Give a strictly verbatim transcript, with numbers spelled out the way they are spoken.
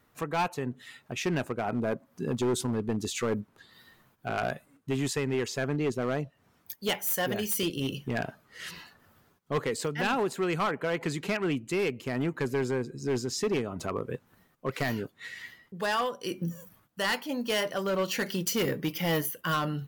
forgotten, I shouldn't have forgotten that Jerusalem had been destroyed. Uh, did you say in the year seventy? Is that right? Yes, seventy yeah. C E. Yeah. Okay, so and now it's really hard, right? Because you can't really dig, can you? Because there's a there's a city on top of it, or can you? Well, it, that can get a little tricky too, because um,